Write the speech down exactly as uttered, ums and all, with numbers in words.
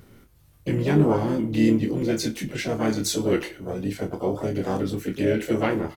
Im Januar gehen die Umsätze typischerweise zurück, weil die Verbraucher gerade so viel Geld für Weihnachten